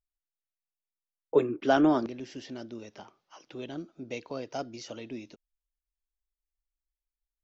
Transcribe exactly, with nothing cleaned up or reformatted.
Oinplano angeluzuzena du eta, altueran, beheko eta bi solairu ditu.